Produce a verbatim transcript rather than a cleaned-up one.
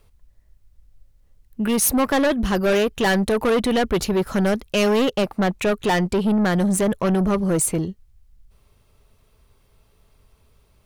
গ্ৰীষ্মকালত ভাগৰে ক্লান্ত কৰি তোলা পৃথিৱীখনত এওঁৱেই একমাত্ৰ ক্লান্তিহীন মানুহ যেন অনুভৱ হৈছিল